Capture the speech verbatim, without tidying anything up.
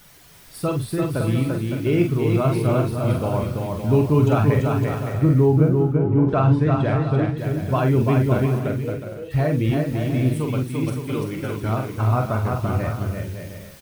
سب سے طویل ایک روزہ سرز کی دوڑ لوٹو جاہے جو لوگ یوٹا سے جیکسن وائیومنگ تک چھ میل تین سو بتیس کلومیٹر کا احاطہ کرتی ہے۔